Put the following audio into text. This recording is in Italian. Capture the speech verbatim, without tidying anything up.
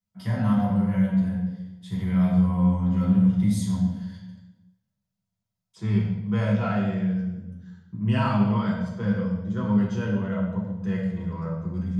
Che è annata, poi ovviamente si è rivelato un giocatore fortissimo. Sì, beh, dai, eh, mi auguro, eh, spero. Diciamo che Dzeko era un po' più tecnico, era un po' più